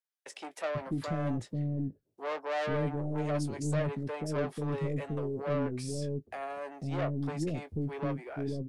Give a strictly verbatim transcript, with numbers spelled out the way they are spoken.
Just keep telling a friend. We're growing. We have some exciting things hopefully in the works. And yeah, please keep. We love you guys.